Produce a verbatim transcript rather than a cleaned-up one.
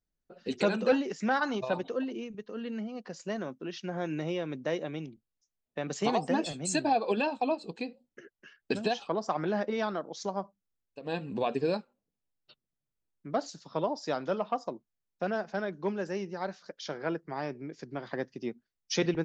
الكلام ده. فبتقول لي اسمعني، اه. فبتقول لي ايه، بتقول لي ان هي كسلانه، ما بتقوليش انها ان هي متضايقه مني. فاهم؟ بس هي خلاص متضايقه ماشي، مني. سيبها، بقول لها خلاص اوكي، ماشي ارتاح. خلاص، اعمل لها ايه يعني؟ ارقص لها؟ تمام، وبعد كده؟ بس فخلاص يعني ده اللي حصل. فانا فانا الجمله زي دي، عارف، شغلت معايا دم- في دماغي حاجات كتير. مش هي دي البنت